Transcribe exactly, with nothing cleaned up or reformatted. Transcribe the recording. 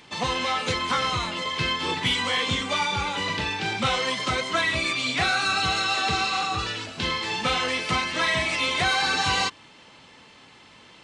Home of the car will be where you are. Murray Firth Radio. Murray Firth Radio.